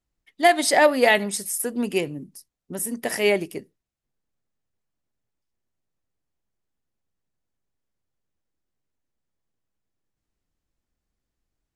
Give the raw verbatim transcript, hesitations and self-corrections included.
لا مش قوي يعني، مش هتصطدمي جامد، بس انت تخيلي كده.